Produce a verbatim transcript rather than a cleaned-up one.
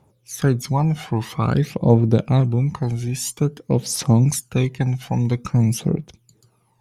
Sides one through five of the album consisted of songs taken from the concert.